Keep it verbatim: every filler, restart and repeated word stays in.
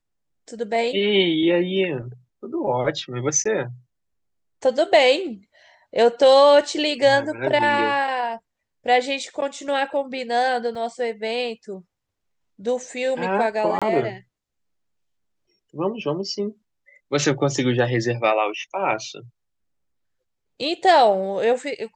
Tudo bem? Ei, e aí? Tudo ótimo, e você? Tudo bem. Eu tô te Ah, ligando maravilha. para para a gente continuar combinando o nosso evento do filme com Ah, a claro. galera. Vamos, vamos sim. Você conseguiu já reservar lá o espaço? Então, eu, fi- eu